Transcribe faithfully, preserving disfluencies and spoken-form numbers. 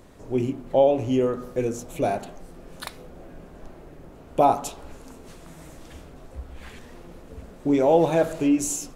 We all hear it is flat. But we all have these